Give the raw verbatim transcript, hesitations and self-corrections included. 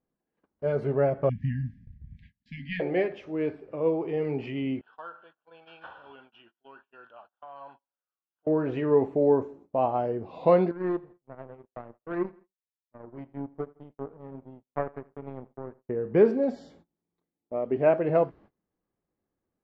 as we wrap up here. So again, Mitch with O M G Carpet Cleaning, O M G floor care dot com, four oh four, five hundred, nine eight five three. Uh, we do put people in the carpet cleaning and floor care business. Uh, be happy to help.